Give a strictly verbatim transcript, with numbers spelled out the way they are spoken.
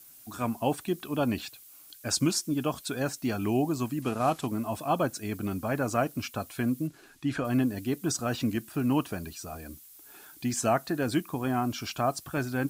Programm aufgibt oder nicht. Es müssten jedoch zuerst Dialoge sowie Beratungen auf Arbeitsebenen beider Seiten stattfinden, die für einen ergebnisreichen Gipfel notwendig seien. Dies sagte der südkoreanische Staatspräsident